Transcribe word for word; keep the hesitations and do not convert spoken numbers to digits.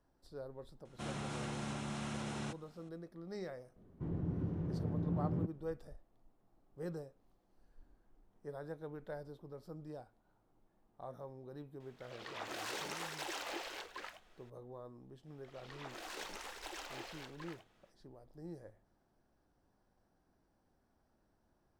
हजार वर्ष तपस्या कर रहे हैं, वो दर्शन देने के लिए नहीं आया। इसका मतलब आप में भी द्वैत है, भेद है। ये राजा का बेटा है तो इसको दर्शन दिया, और हम गरीब के बेटा है तो भगवान विष्णु ने कहा नहीं, ऐसी बोली ऐसी बात नहीं है।